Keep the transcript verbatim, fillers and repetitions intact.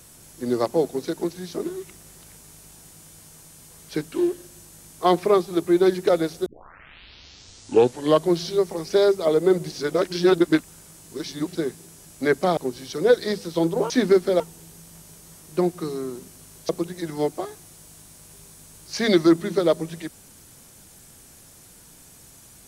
Il ne va pas au Conseil constitutionnel. C'est tout. En France, le président jusqu'à décider. La Constitution française a le même discernement que je n'est pas constitutionnel et c'est son droit s'il veut faire la... Donc, euh, la politique, ils ne vont pas. S'ils ne veulent plus faire la politique,